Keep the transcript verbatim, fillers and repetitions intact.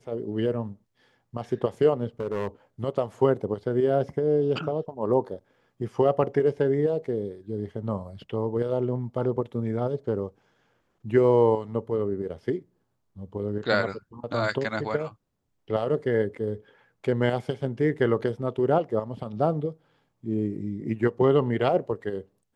hubieron más situaciones, pero no tan fuerte. Pues ese día es que ella estaba como loca. Y fue a partir de ese día que yo dije, no, esto voy a darle un par de oportunidades, pero yo no puedo vivir así. No puedo vivir con una Claro, persona no, tan es que no es tóxica. bueno. Claro que, que- que me hace sentir que lo que es natural, que vamos andando, y, y- y yo puedo mirar, porque